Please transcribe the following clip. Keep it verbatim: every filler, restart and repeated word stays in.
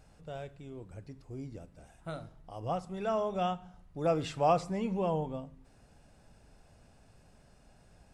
होता है कि वो घटित हो ही जाता है। हाँ। आभास मिला होगा, पूरा विश्वास नहीं हुआ होगा।